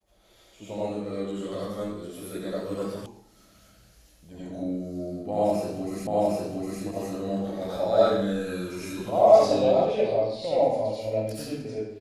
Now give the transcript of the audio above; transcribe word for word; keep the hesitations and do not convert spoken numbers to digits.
souvent je suis en train de se faire quatre-vingts. Du coup, bon, c'est pour je pense, c'est pour je pense, je montre mon travail, mais je suis pas. C'est attention, enfin, sur la maîtrise,